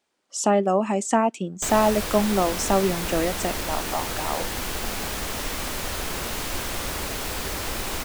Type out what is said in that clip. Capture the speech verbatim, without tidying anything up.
細佬喺沙田沙瀝公路收養左一隻流浪狗